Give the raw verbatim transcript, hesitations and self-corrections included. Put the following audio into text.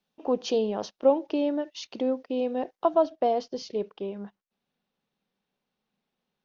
Je koe tsjinje as pronkkeamer, skriuwkeamer of as bêste sliepkeamer.